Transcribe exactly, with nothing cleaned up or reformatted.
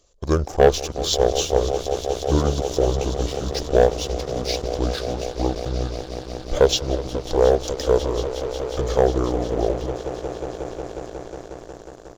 I then crossed to the south side, noting the forms of the huge blocks into which the glacier was broken in, passing over the brow of the cataract, and how they were welded.